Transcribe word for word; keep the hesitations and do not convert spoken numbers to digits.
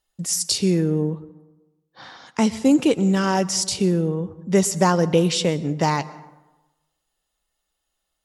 It's to, I think it nods to this validation that